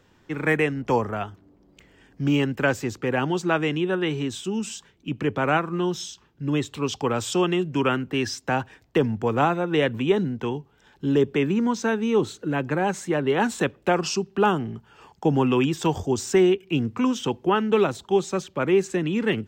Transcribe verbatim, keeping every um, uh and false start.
redentora. Mientras esperamos la venida de Jesús y prepararnos nuestros corazones durante esta temporada de Adviento, le pedimos a Dios la gracia de aceptar su plan, como lo hizo José, incluso cuando las cosas parecen ir en